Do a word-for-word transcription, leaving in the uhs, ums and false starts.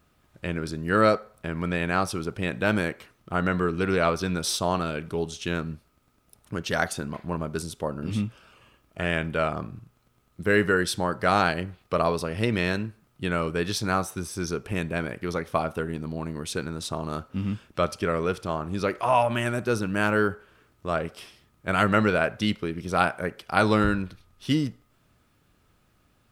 and it was in Europe. And when they announced it was a pandemic, I remember literally I was in the sauna at Gold's Gym with Jackson, one of my business partners, mm-hmm. and um, very, very smart guy. But I was like, hey, man, you know, they just announced this is a pandemic. It was like five thirty in the morning. We're sitting in the sauna mm-hmm. about to get our lift on. He's like, oh, man, that doesn't matter. Like, and I remember that deeply because I like I learned he